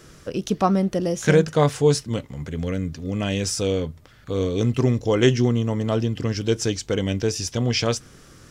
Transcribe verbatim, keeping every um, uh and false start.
echipamentele Cred sunt? că a fost, în primul rând, una e să într-un colegiu uninominal dintr-un județ să experimentezi sistemul și asta